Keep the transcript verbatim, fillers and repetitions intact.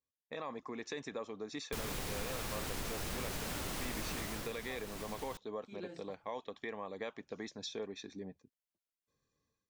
Enamiku litsentsitasude sissenõudmise ja järelevalvega seotud ülesanded on B B C küll delegeerinud oma koostööpartneritele, autod firmale Capita Business Services Limited.